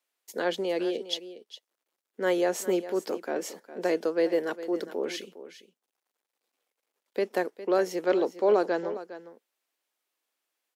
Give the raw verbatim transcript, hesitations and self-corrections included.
Snažnija riječ, najjasniji putokaz da je dovede na put Božji. Petar ulazi vrlo polagano